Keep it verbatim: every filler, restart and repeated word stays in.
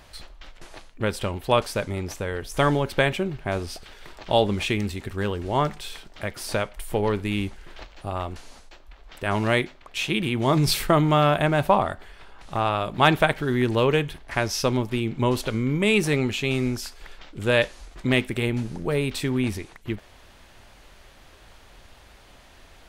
Redstone Flux, that means there's thermal expansion, has all the machines you could really want, except for the um, downright cheaty ones from uh, M F R. Uh, Mine Factory Reloaded has some of the most amazing machines that make the game way too easy. You